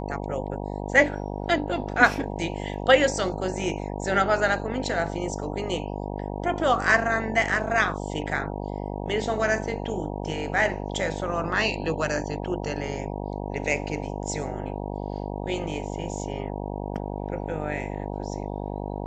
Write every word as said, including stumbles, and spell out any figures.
proprio, sai quando parti? Poi io sono così, se una cosa la comincio la finisco, quindi proprio arrande- arraffica. Me le sono guardate tutte, vai- cioè sono ormai le ho guardate tutte le, le vecchie edizioni. Quindi sì, sì, proprio è così.